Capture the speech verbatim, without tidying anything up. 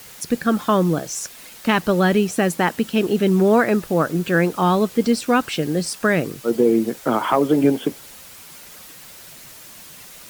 become homeless. Cappelletti says that became even more important during all of the disruption this spring. Are they uh, housing insecure?